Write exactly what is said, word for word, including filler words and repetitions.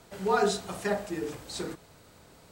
was effective.